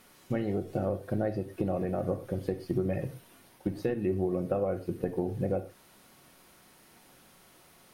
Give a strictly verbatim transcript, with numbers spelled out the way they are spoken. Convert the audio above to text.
Mõnikord tahavad ka naised kinolinal rohkem seksi kui mehed, kuid sel juhul on tavaliselt tegu negat-